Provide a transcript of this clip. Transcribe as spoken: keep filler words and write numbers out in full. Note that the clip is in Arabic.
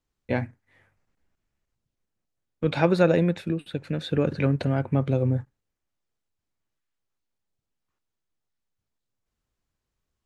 يعني وتحافظ على قيمة فلوسك في نفس الوقت لو انت معاك مبلغ ما.